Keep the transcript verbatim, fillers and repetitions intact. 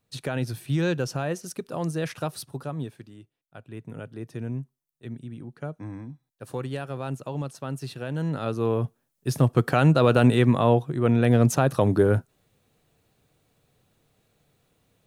gar nicht so viel. Das heißt, es gibt auch ein sehr straffes Programm hier für die Athleten und Athletinnen im I B U Cup. Mhm. Davor die Jahre waren es auch immer zwanzig Rennen, also ist noch bekannt, aber dann eben auch über einen längeren Zeitraum ge